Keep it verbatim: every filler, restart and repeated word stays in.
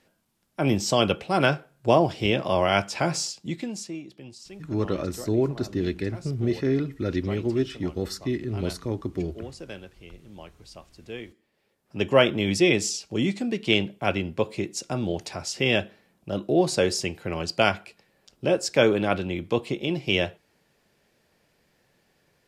And inside a planner, while here are our tasks, you can see it's been synchronized. Er wurde als Sohn des Dirigenten Michail Wladimirovich Jurovsky in Moskau geboren. Also then appear in Microsoft To Do. And the great news is, well, you can begin adding buckets and more tasks here, and they'll also synchronize back. Let's go and add a new bucket in here.